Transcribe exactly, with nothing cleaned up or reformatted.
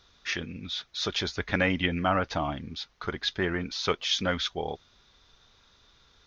Sections, such as the Canadian Maritimes, could experience such snowsqualls.